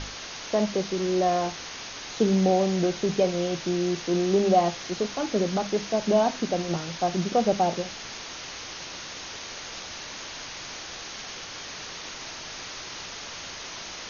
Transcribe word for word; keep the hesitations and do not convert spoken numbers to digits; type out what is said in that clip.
sempre sul, sul mondo, sui pianeti, sull'universo, soltanto che Battlestar Galactica mi manca. Di cosa parla?